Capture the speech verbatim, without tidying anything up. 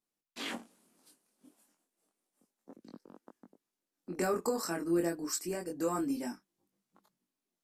Gaurko jarduera guztiak doan dira.